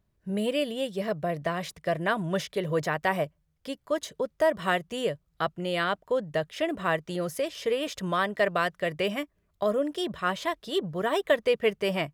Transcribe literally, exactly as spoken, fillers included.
मेरे लिए यह बर्दाश्त करना मुश्किल हो जाता है कि कुछ उत्तर भारतीय अपने आप को दक्षिण भारतीयों से श्रेष्ठ मान कर बात करते हैं और उनकी भाषा की बुराई करते फिरते हैं।